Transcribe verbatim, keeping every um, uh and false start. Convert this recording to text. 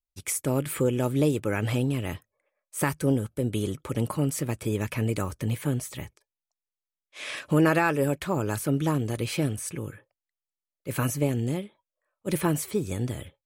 riksdag full av Labour-anhängare satte hon upp en bild på den konservativa kandidaten i fönstret. Hon hade aldrig hört talas om blandade känslor. Det fanns vänner och det fanns fiender.